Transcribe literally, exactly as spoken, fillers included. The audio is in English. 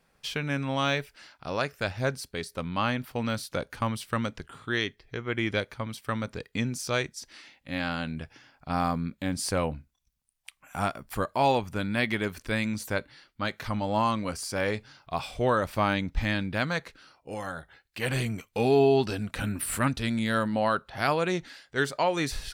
in life. I like the headspace, the mindfulness that comes from it, the creativity that comes from it, the insights, and um, and so uh, for all of the negative things that might come along with, say, a horrifying pandemic or getting old and confronting your mortality, there's all these